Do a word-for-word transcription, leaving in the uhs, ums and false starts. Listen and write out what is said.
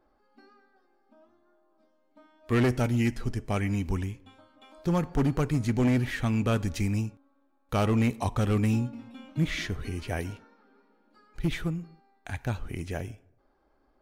প্রলেতারিয়েত হতে পারেনি বলে তোমার পরিপাটি জীবনের সংবাদ জেনে কারণে অকারণেই নিঃস্ব হয়ে যাই, ভীষণ একা হয়ে যাই।